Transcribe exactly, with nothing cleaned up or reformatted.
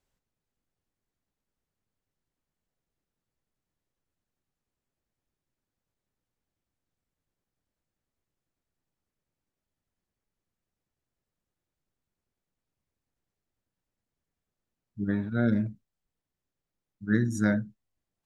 Pois é, pois é.